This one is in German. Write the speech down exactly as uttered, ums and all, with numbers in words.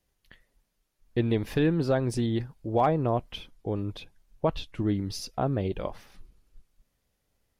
In dem Film sang sie "Why Not" und "What Dreams Are Made Of".